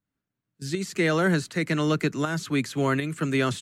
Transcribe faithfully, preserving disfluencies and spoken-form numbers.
Zscaler has taken a look at last week's warning from the Australian